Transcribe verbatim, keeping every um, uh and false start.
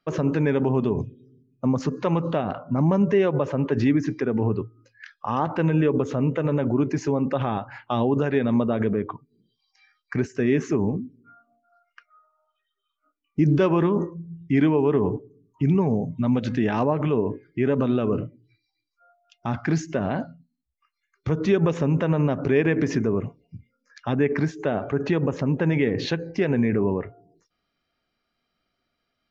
ಸಂತನಿರಬಹುದು, ನಮ್ಮ ಸುತ್ತಮುತ್ತ ನಮ್ಮಂತೆಯೇ ಒಬ್ಬ ಸಂತ ಜೀವಿಸುತ್ತಿರಬಹುದು. ಆತನಲ್ಲಿ ಒಬ್ಬ ಸಂತನನ್ನ ಗುರುತಿಸುವಂತಹ ಆ ಔದಾರ್ಯ ನಮ್ಮದಾಗಬೇಕು. ಕ್ರಿಸ್ತ ಯೇಸು ಇದ್ದವರು ಇರುವವರು ಇನ್ನೂ ನಮ್ಮ ಜೊತೆ ಯಾವಾಗಲೂ ಇರಬಲ್ಲವರು. ಆ ಕ್ರಿಸ್ತ ಪ್ರತಿಯೊಬ್ಬ ಸಂತನನ್ನ ಪ್ರೇರೇಪಿಸಿದವರು. ಅದೇ ಕ್ರಿಸ್ತ ಪ್ರತಿಯೊಬ್ಬ ಸಂತನಿಗೆ ಶಕ್ತಿಯನ್ನು ನೀಡುವವರು.